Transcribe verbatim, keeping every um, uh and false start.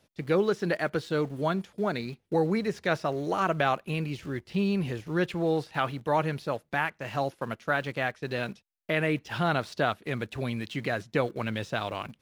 to go listen to episode one twenty, where we discuss a lot about Andy's routine, his rituals, how he brought himself back to health from a tragic accident, and a ton of stuff in between that you guys don't want to miss out on.